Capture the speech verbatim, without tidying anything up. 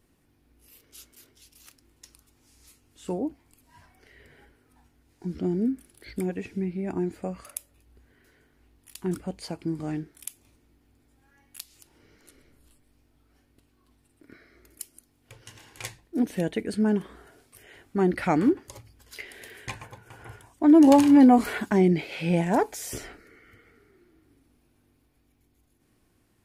So. Und dann schneide ich mir hier einfach ein paar Zacken rein. Und fertig ist mein, mein Kamm. Und dann brauchen wir noch ein Herz.